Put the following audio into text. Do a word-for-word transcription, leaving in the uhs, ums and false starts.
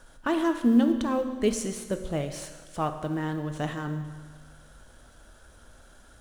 "I have no doubt this is the place," thought the man with the ham.